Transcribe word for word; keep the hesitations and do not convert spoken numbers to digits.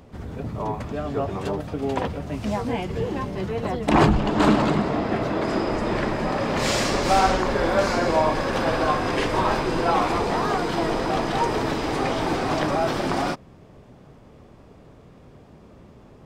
Ja, jag måste gå. Jag tänker. Ja, nej, det är inte. Det är lätt.